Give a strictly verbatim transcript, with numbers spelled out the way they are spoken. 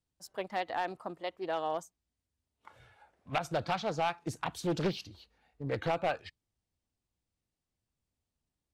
Das bringt halt einem komplett wieder raus. Was Natascha sagt, ist absolut richtig. Der Körper